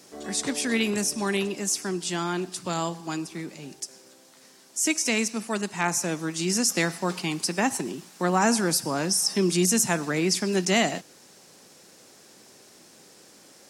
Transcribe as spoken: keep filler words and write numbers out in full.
Our scripture reading this morning is from John twelve, one through eight. Six days before the Passover, Jesus therefore came to Bethany, where Lazarus was, whom Jesus had raised from the dead.